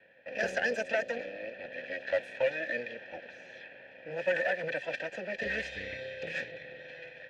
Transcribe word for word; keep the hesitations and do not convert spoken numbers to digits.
Erste Einsatzleitung. Die geht gerade voll in die Box. Was war die Ärger mit der Frau Staatsanwältin ist?